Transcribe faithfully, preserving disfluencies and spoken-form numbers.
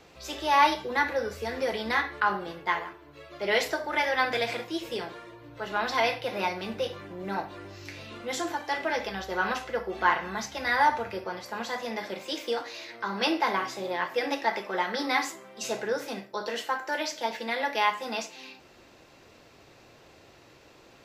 sí que hay una producción de orina aumentada. ¿Pero esto ocurre durante el ejercicio? Pues vamos a ver que realmente no. No es un factor por el que nos debamos preocupar, más que nada porque cuando estamos haciendo ejercicio aumenta la segregación de catecolaminas y se producen otros factores que al final lo que hacen es